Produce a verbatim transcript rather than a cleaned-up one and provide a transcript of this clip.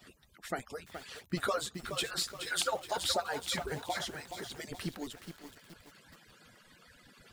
frankly, because, because just, there's no upside to incarcerating as many people as people.